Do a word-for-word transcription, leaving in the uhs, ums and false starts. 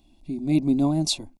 He made me no answer.